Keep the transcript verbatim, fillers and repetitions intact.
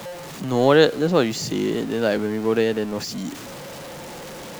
No, that, that's what you say. Then like when we go there, then no see it.